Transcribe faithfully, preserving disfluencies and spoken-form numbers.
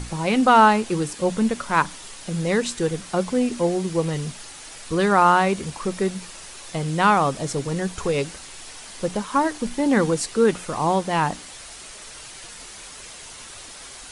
By and by it was opened a crack, and there stood an ugly old woman, blear-eyed and crooked, and gnarled as a winter twig, but the heart within her was good for all that.